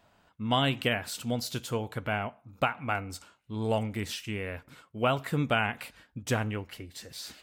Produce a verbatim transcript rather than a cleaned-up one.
My guest wants to talk about Batman's longest year. Welcome back, Daniel Keatis.